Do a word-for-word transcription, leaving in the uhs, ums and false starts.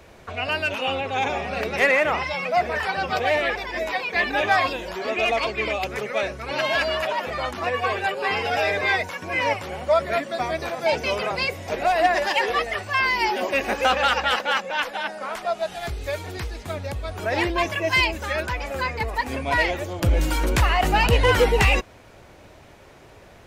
ಏನು ಹತ್ತು ರೂಪಾಯಿ ಮನೆಗೆ